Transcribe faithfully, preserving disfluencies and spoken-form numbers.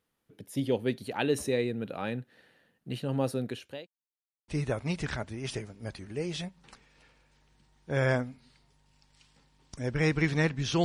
beziehe ich auch wirklich alle Serien mit ein, nicht nochmal so ein Gesprek. Die dat niet, ik ga het eerst even met u lezen. Uh, Hebreeënbrief, een hele bijzondere